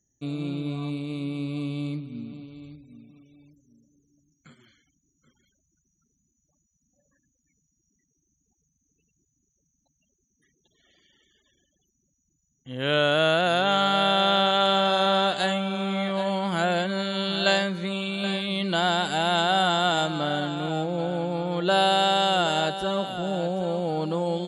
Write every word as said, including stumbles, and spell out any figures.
يا أيها الذين آمنوا لا تخونوا